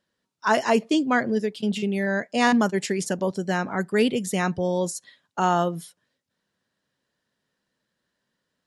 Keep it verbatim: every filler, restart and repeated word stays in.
I, I think Martin Luther King Junior and Mother Teresa, both of them, are great examples of